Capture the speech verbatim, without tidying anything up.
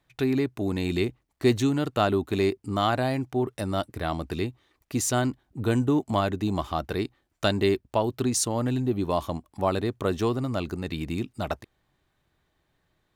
മഹാരാഷ്ട്രയിലെ പൂനെയിലെ കെജൂനർ താലൂക്കിലെ നാരായൺപൂർ എന്ന ഗ്രാമത്തിലെ കിസാൻ ഗണ്ടു മാരുതി മഹാത്രെ തന്റെ പൗത്രി സോനലിന്റെ വിവാഹം വളരെ പ്രചോദനം നൽകുന്ന രീതിയിൽ നടത്തി.